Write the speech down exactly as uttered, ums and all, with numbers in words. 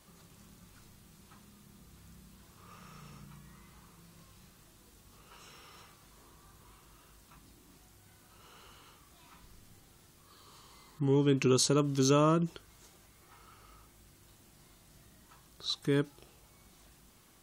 Move into the setup wizard. Skip.